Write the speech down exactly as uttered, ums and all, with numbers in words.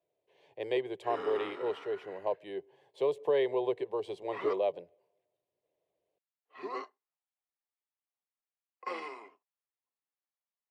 And maybe the Tom Brady illustration will help you. So let's pray, and we'll look at verses one through eleven.